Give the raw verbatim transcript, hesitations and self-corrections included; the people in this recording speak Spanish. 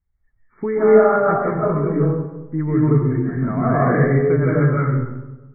Fui a Estados Unidos y volví. No,